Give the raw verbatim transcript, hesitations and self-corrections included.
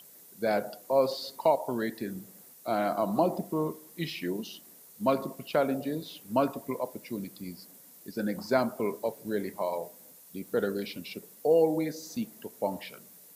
that us cooperating uh, on multiple issues, multiple challenges, multiple opportunities is an example of really how the Federation should always seek to function.